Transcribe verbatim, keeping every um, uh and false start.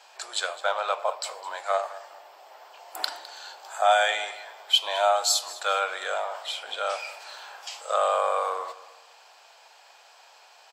দুজা Pamela Patra Megha high Sneha Smita Riya Srija